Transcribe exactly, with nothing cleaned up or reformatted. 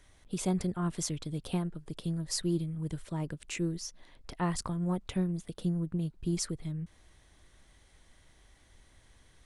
He sent an officer to the camp of the King of Sweden with a flag of truce to ask on what terms the king would make peace with him.